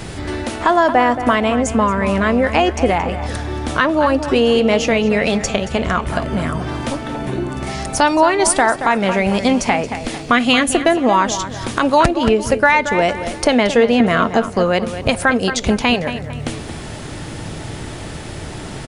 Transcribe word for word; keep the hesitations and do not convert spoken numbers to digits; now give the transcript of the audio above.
Hello Beth, my name is Mari and I'm your aide today. I'm going to be measuring your intake and output now. So I'm going to start by measuring the intake. My hands have been washed. I'm going to use the Graduate to measure the amount of fluid from each container.